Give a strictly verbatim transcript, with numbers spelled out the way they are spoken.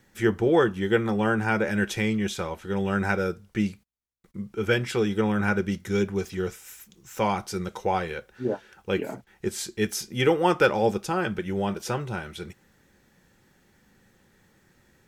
if you're bored, you're going to learn how to entertain yourself. You're going to learn how to be, eventually you're going to learn how to be good with your th- thoughts in the quiet. Yeah. Like yeah. it's, it's, you don't want that all the time, but you want it sometimes. And